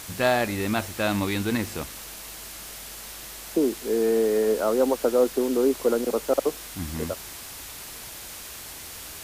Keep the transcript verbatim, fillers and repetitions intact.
y demás se estaban moviendo en eso. Sí, eh, habíamos sacado el segundo disco el año pasado. Uh-huh.